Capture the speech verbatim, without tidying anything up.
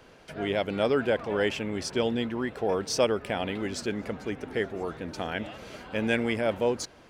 We have another declaration we still need to record, Sutter County. We just didn't complete the paperwork in time. And then we have votes